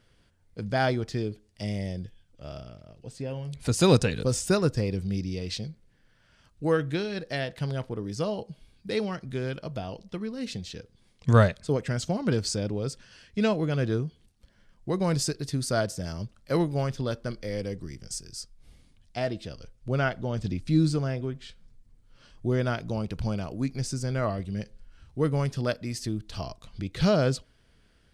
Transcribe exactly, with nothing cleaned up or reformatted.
evaluative, and uh, what's the other one? Facilitative. Facilitative mediation were good at coming up with a result. They weren't good about the relationship. Right. So what transformative said was, you know what we're going to do? We're going to sit the two sides down and we're going to let them air their grievances at each other. We're not going to diffuse the language. We're not going to point out weaknesses in their argument. We're going to let these two talk, because